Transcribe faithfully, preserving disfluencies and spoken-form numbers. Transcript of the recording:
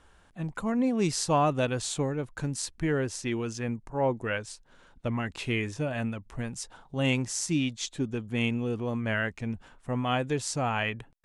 And Cornélie saw that a sort of conspiracy was in progress, the Marchesa and the Prince laying siege to the vain little American from either side.